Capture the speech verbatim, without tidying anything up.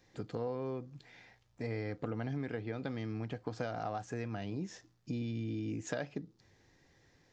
To- Todo, eh, por lo menos en mi región, también muchas cosas a base de maíz. Y sabes que